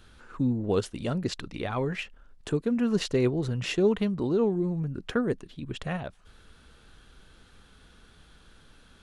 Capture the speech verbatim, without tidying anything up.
who was the youngest of the Hours, took him to the stables and showed him the little room in the turret that he was to have.